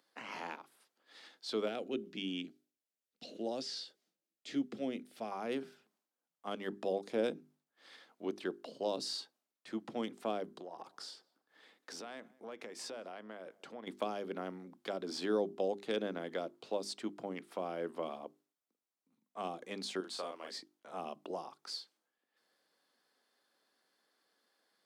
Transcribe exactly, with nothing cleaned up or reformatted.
half. So that would be plus two point five on your bulkhead with your plus two point five blocks. Because I, like I said, I'm at twenty-five and I'm got a zero bulkhead and I got plus two point five uh, uh, inserts on my uh, blocks.